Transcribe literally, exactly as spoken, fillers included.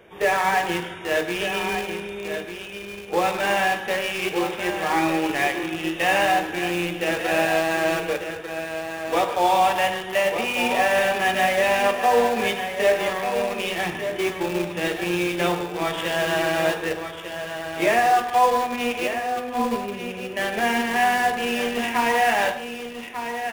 عن السبيل وما كيد فرعون إلا في تباب وقال الذي آمن يا قوم اتبعون أهدكم سبيل الرشاد يا قوم إنما هذه الحياة